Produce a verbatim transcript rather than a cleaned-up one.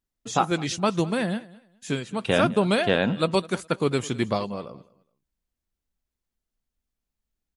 שזה נשמע דומה, שנשמע קצת דומה לפודקאסט הקודם שדיברנו עליו.